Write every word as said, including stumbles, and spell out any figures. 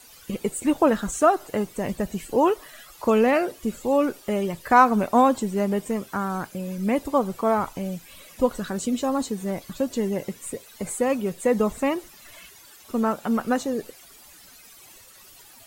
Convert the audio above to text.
הצליחו לחסות את, את התפעול, כולל תפעול יקר מאוד, שזה בעצם המטרו וכל הטוורקס החדשים שם, שזה, אני חושבת שזה הישג יוצא דופן. כלומר, מה ש...